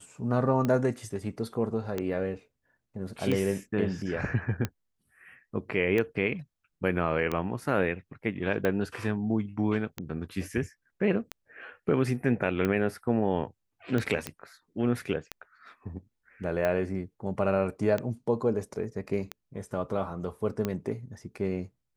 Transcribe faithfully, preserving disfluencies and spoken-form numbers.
unas rondas de chistecitos cortos ahí, a ver, que nos alegren el Chistes. día. Ok, ok. Bueno, a ver, vamos a ver, porque yo la verdad no es que sea muy bueno contando chistes, pero podemos intentarlo, al menos como unos clásicos, unos clásicos. Dale, dale, sí, como para retirar un poco el estrés, ya que he estado trabajando fuertemente, así que